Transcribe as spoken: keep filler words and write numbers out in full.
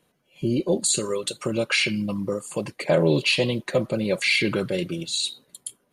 He also wrote a production number for the Carol Channing Company of Sugar Babies.